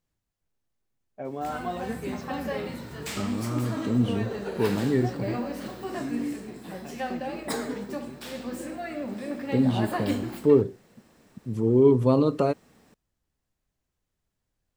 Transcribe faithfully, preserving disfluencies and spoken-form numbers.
É uma, uma loja que eles fazem. Ah, entendi. Pô, maneiro, cara. Entendi, cara. Pô, vou, vou anotar.